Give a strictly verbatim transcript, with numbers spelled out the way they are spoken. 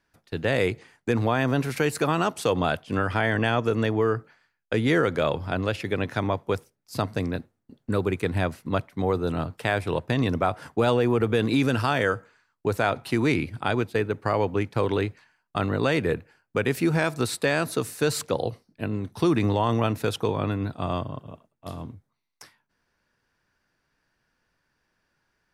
today, then why have interest rates gone up so much and are higher now than they were a year ago? Unless you're going to come up with something that nobody can have much more than a casual opinion about. Well, they would have been even higher without Q E. I would say they're probably totally unrelated. But if you have the stance of fiscal, including long-run fiscal on an uh, um,